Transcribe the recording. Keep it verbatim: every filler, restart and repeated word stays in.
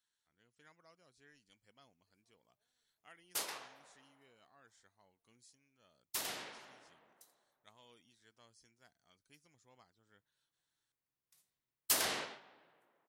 啊，这个非常不着调，其实已经陪伴我们很久了。二零一四年十一月二十号更新的第一期节目，然后一直到现在啊，可以这么说吧，就是